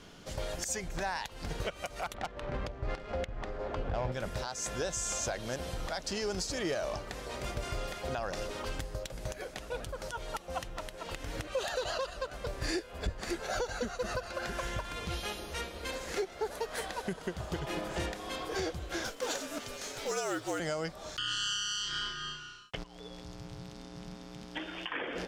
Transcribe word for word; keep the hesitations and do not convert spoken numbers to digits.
Sink that. Now I'm gonna pass this segment back to you in the studio. Not really. We're not recording, are we?